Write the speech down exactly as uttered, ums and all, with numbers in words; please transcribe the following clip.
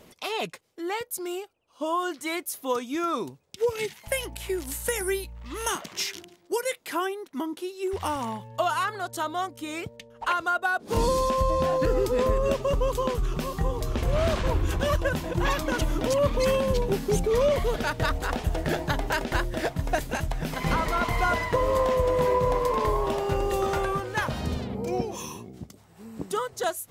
egg. Let me hold it for you. Why, thank you very much. What a kind monkey you are. Oh, I'm not a monkey. I'm a baboon. I'm a baboon. Don't just